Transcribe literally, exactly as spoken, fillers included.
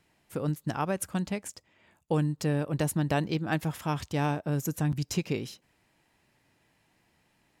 für uns ein Arbeitskontext und, äh, und dass man dann eben einfach fragt, ja, äh, sozusagen, wie ticke ich?